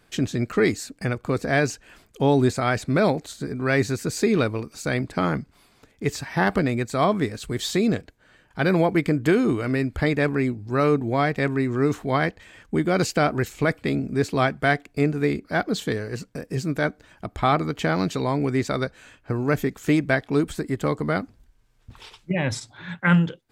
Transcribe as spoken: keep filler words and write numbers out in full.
increase. And of course, as all this ice melts, it raises the sea level at the same time. It's happening. It's obvious. We've seen it. I don't know what we can do. I mean, paint every road white, every roof white. We've got to start reflecting this light back into the atmosphere. Is, isn't that a part of the challenge, along with these other horrific feedback loops that you talk about? Yes. And